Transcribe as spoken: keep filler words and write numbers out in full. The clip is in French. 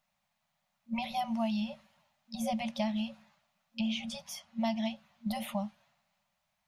Myriam Boyer, Isabelle Carré et Judith Magret deux fois.